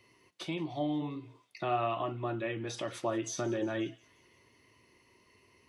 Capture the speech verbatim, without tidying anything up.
Came home uh, on Monday, missed our flight Sunday night.